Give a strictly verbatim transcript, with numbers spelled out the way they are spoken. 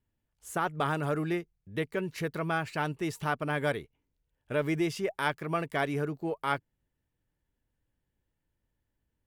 सातवाहनहरूले डेक्कन क्षेत्रमा शान्ति स्थापना गरे र विदेशी आक्रमणकारीहरूको आ